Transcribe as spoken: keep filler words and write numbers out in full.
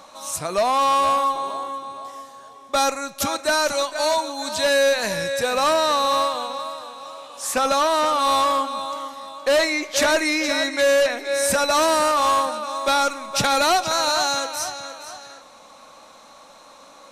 سلام بر تو در اوج احترام، سلام ای کریم، سلام بر کرمت.